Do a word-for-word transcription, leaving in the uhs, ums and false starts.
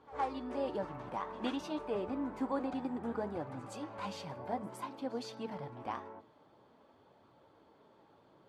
한림대역입니다. 내리실 때에는 두고 내리는 물건이 없는지 다시 한번 살펴보시기 바랍니다.